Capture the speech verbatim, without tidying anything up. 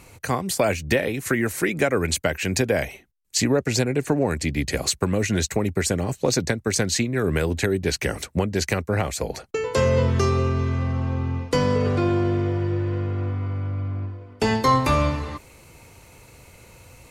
com slash day for your free gutter inspection today. See representative for warranty details. Promotion is twenty percent off plus a ten percent senior or military discount. One discount per household.